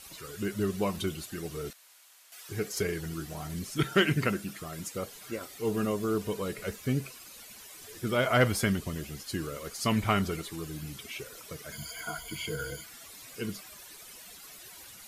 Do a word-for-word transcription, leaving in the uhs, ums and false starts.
right? They, they would love to just be able to hit save and rewind and kind of keep trying stuff yeah. over and over. But like, I think, because I, I have the same inclinations too, right? Like sometimes I just really need to share it. Like I have to share it. And it's,